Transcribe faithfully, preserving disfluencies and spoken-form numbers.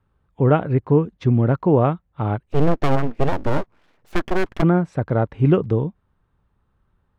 ᱚᱲᱟᱜ ᱨᱮᱠᱚ ᱪᱩᱢᱟᱹᱲᱟ ᱠᱚᱣᱟ ᱟᱨ ᱤᱱᱟᱹ ᱛᱟᱭᱚᱢ ᱦᱤᱞᱳᱜ ᱫᱚ ᱥᱟᱠᱨᱟᱛ ᱠᱟᱱᱟ᱾ ᱥᱟᱠᱨᱟᱛ ᱦᱤᱞᱳᱜ ᱫᱚ